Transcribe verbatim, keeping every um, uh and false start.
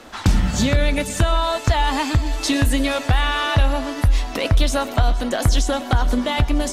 You're a good soldier, choosing your battle. Pick yourself up and dust yourself off and back in the